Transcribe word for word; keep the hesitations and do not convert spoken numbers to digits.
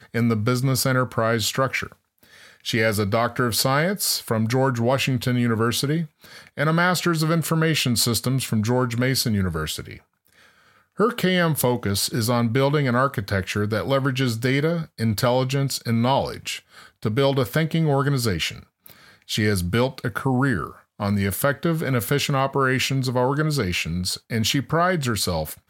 in the business enterprise structure. She has a Doctor of Science from George Washington University and a Master's of Information Systems from George Mason University. Her K M focus is on building an architecture that leverages data, intelligence, and knowledge to build a thinking organization. She has built a career on the effective and efficient operations of organizations, and she prides herself